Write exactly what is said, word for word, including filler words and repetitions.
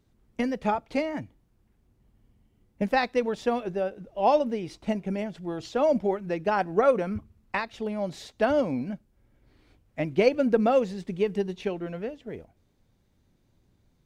in the top ten. In fact, they were so the all of these Ten Commandments were so important that God wrote them actually on stone and gave them to Moses to give to the children of Israel.